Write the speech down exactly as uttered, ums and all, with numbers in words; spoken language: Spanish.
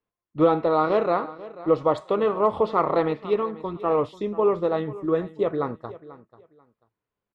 Durante la guerra, los bastones rojos arremetieron contra los símbolos de la influencia blanca.